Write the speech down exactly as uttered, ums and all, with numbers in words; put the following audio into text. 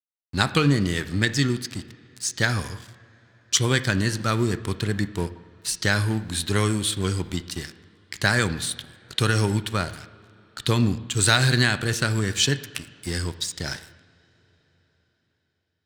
Naplnenie v medziľudských vzťahoch človeka nezbavuje potreby po vzťahu k zdroju svojho bytia, k tajomstvu, ktoré ho utvára, k tomu, čo zahŕňa a presahuje všetky jeho vzťahy.